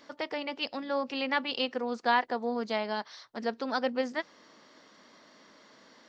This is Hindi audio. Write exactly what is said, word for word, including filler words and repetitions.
होता है कहीं न कहीं उन लोगों के लिए ना भी एक रोज़गार का वो हो जाएगा। मतलब तुम अगर बिज़नेस